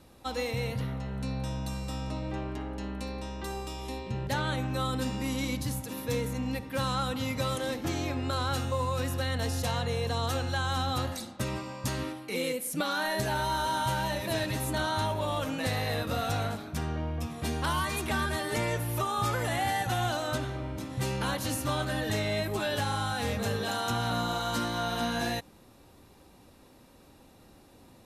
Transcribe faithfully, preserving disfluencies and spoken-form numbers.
Dying on a beach, just a face in the crowd. You're gonna hear my voice when I shout it out loud. It's my life and it's now or never. I ain't gonna live forever. I just wanna live while I'm alive.